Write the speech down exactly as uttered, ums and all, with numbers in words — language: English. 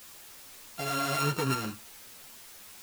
Uh, Anchorman.